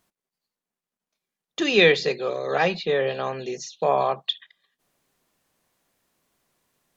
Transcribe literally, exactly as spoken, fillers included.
Two years ago, right here and on this spot.